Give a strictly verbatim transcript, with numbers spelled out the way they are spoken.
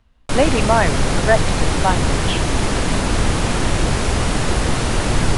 Lady Myron corrected his language.